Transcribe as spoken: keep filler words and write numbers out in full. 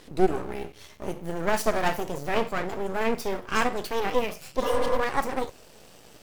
deuteronomy. The rest of it, I think, is very important, that we learn to audibly train our ears, because we want to ultimately